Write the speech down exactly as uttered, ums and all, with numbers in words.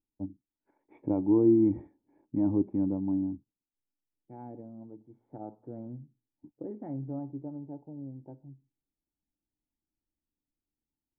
Estragou aí minha rotina da manhã. Caramba, que chato, hein? Pois é, então aqui também tá com, tá com